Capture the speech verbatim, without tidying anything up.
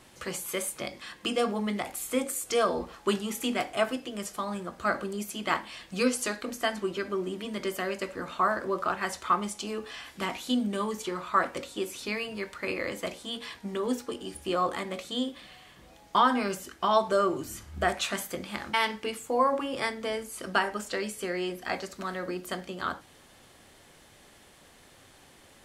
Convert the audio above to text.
persistent. Be that woman that sits still when you see that everything is falling apart, when you see that your circumstance, where you're believing the desires of your heart, what God has promised you, that He knows your heart, that He is hearing your prayers, that He knows what you feel, and that He honors all those that trust in Him. And before we end this Bible study series, I just want to read something out.